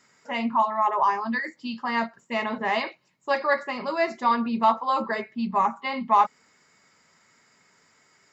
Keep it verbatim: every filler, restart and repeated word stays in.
and Colorado Islanders, T-Clamp, San Jose, Slick Rick, Saint Louis, John B. Buffalo, Greg P. Boston, Bob